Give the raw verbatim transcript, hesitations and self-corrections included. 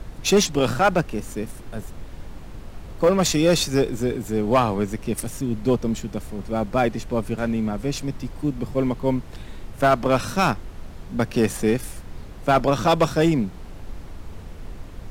כשיש ברכה בכסף, אז כל מה שיש זה, זה, זה וואו, איזה כיף, הסעודות המשותפות, והבית, יש פה אווירה נעימה, ויש מתיקות בכל מקום, והברכה בכסף, והברכה בחיים.